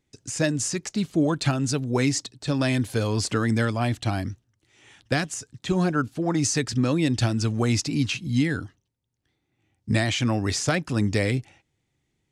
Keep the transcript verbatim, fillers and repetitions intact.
send sixty-four tons of waste to landfills during their lifetime. That's two hundred forty-six million tons of waste each year. National Recycling Day